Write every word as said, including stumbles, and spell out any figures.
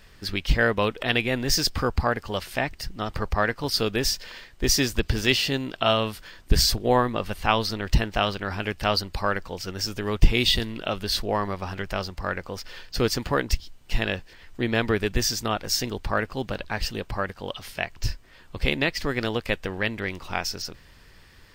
we care about. And again, this is per particle effect, not per particle. So this this is the position of the swarm of a thousand or ten thousand or a hundred thousand particles, and this is the rotation of the swarm of a hundred thousand particles. So it's important to kind of remember that this is not a single particle, but actually a particle effect. Okay, next we're going to look at the rendering classes of